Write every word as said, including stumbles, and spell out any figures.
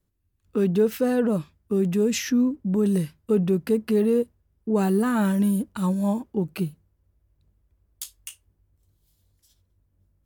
Òjò fẹ́ rọ̀, òjò ṣú bolẹ̀, odò kékeré wà láàrin àwọn òkè.